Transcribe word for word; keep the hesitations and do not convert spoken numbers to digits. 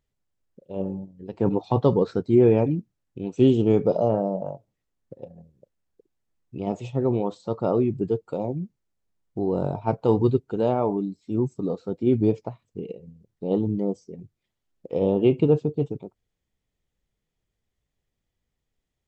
آه، لكن محاطة بأساطير يعني. ومفيش غير بقى، يعني مفيش حاجة موثقة أوي بدقة يعني. وحتى وجود القلاع والسيوف والأساطير بيفتح خيال الناس يعني. آه، غير كده فكرة إنك